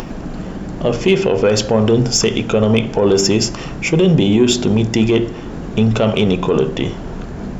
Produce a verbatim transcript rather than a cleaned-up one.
A fifth of respondents said economic policies shouldn't be used to mitigate income inequality.